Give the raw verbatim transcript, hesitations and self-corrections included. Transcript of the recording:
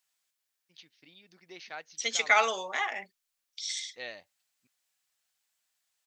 sentir frio do que deixar de sentir, sentir calor. calor. É. É.